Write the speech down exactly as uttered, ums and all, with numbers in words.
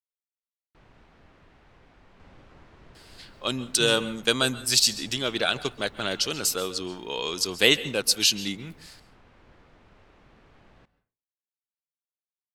Und ähm, wenn man sich die Dinger wieder anguckt, merkt man halt schon, dass da so, so Welten dazwischen liegen.